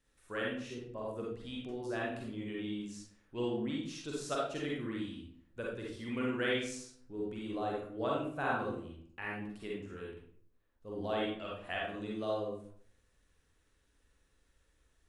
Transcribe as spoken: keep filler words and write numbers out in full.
Friendship of the peoples and communities will reach to such a degree that the human race will be like one family and kindred. The light of heavenly love